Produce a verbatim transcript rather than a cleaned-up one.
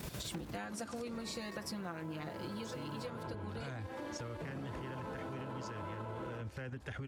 tak? Zachowujmy się racjonalnie. Jeżeli idziemy w te góry... سواء كان من خلال التحويل الميزاني يعني فهذا التحويل